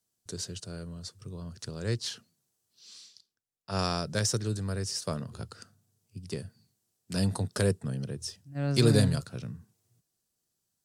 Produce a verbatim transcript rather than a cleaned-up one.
to je sve što je moja supruga vama htjela reći. A daj sad ljudima reci stvarno kako i gdje. Daj im konkretno im reci. Ili da im ja kažem.